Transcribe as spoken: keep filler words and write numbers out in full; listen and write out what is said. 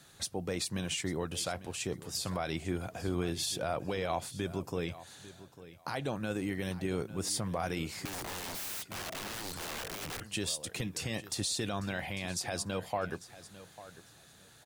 gospel-based ministry or discipleship with somebody who who is uh, way off biblically. I don't know that you're going to do it with somebody who just content to sit on their hands, has no heart.